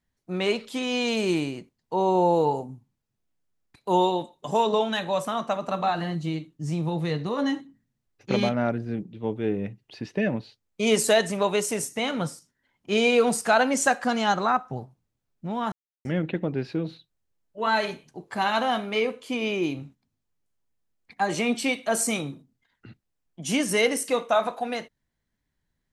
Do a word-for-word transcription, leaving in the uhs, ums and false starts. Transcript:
meio que o, o, rolou um negócio lá, eu tava trabalhando de desenvolvedor, né? Você trabalha na área de desenvolver sistemas? Isso, é desenvolver sistemas. E uns caras me sacanearam lá, pô. Nossa. Mesmo, o que aconteceu? Uai, o cara meio que. A gente, assim, diz eles que eu tava cometendo.